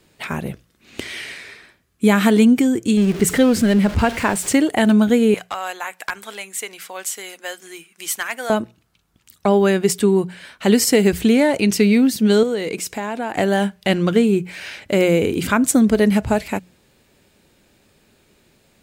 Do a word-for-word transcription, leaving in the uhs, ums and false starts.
har det. Jeg har linket i beskrivelsen af den her podcast til Anne-Marie og lagt andre links ind i forhold til, hvad vi, vi snakkede om. Og øh, hvis du har lyst til at høre flere interviews med øh, eksperter eller Anne-Marie øh, i fremtiden på den her podcast,